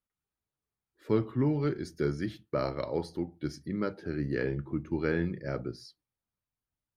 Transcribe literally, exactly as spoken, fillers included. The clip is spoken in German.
Folklore ist der sichtbare Ausdruck des immateriellen kulturellen Erbes.